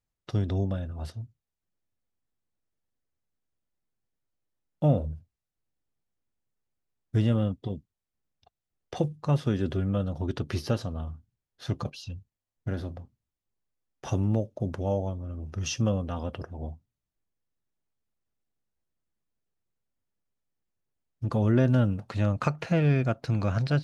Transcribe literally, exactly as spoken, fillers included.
돈이 너무 많이 나가서. 어, 왜냐면 또 펍 가서 이제 놀면은 거기 또 비싸잖아. 술값이. 그래서 막 밥 먹고 뭐 하고 하면 뭐 몇십만 원 나가더라고. 그러니까 원래는 그냥 칵테일 같은 거 한 잔,